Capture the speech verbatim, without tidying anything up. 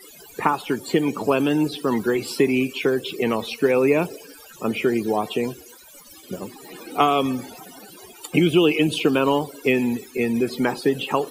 Pastor Tim Clemens from Grace City Church in Australia. I'm sure he's watching. No. Um, he was really instrumental in, in this message, helped